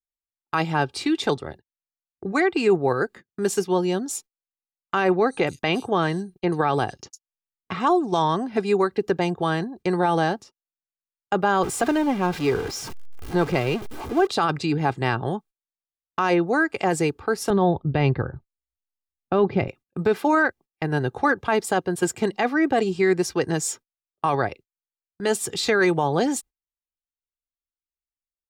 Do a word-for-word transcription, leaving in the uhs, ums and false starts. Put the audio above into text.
I have two children. Where do you work, Missus Williams? I work at Bank One in Rowlett. How long have you worked at the Bank One in Rowlett? About seven and a half years. Okay, what job do you have now? I work as a personal banker. Okay, before, and then the court pipes up and says, can everybody hear this witness? All right. Miss Sherry Wallace,